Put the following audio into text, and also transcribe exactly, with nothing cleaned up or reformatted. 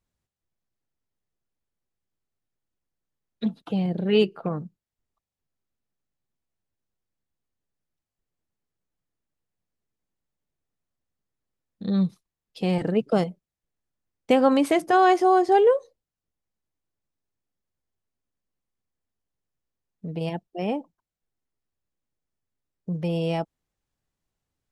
Qué rico. Mm, qué rico. ¿Te comiste todo eso vos solo? Vea pues, vea.